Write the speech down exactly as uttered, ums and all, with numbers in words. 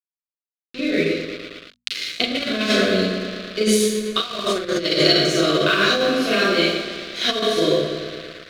Period. And that is all for today. So I hope you found it helpful